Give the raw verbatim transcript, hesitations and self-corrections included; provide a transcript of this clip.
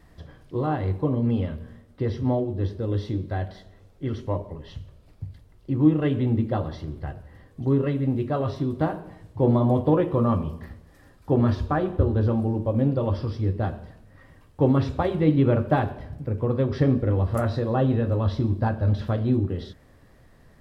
la economia que es mou des de les ciutats i els pobles. I vull reivindicar la ciutat. Vull reivindicar la ciutat com a motor econòmic, com a espai pel desenvolupament de la societat, com a espai de llibertat. Recordeu sempre la frase «l'aire de la ciutat ens fa lliures».